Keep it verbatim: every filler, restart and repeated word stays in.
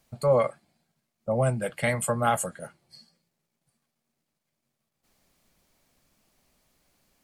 Vanthoor, the wind that came from Africa.